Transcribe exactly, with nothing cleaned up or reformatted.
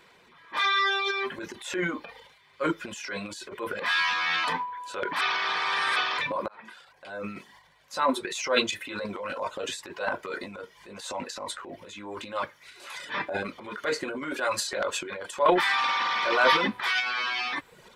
with the two open strings above it, so like that. Um, sounds a bit strange if you linger on it like I just did there, but in the in the song it sounds cool, as you already know. Um, and we're basically going to move down the scale, so we're going to go twelve, eleven,